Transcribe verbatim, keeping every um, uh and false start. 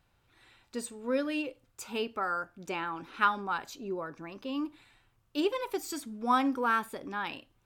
Just really taper down how much you are drinking. Even if it's just one glass at night,